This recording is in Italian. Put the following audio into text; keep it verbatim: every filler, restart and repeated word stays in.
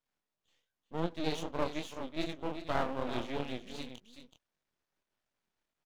Molti dei sopravvissuti riportarono lesioni psichiche.